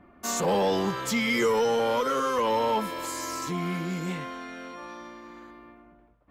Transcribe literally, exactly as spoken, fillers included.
Salty order of sea.